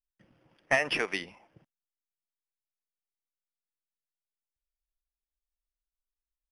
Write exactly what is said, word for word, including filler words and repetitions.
Anchovy.